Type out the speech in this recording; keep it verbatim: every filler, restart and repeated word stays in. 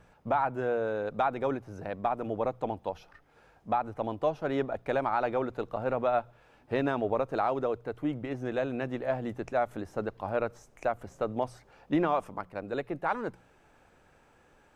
بعد بعد جوله الذهاب، بعد مباراه تمنتاشر، بعد تمنتاشر يبقى الكلام على جوله القاهره بقى. هنا مباراه العوده والتتويج باذن الله للنادي الاهلي تتلعب في الاستاد القاهره، تتلعب في استاد مصر. لينا واقفه مع الكلام ده، لكن تعالوا نت...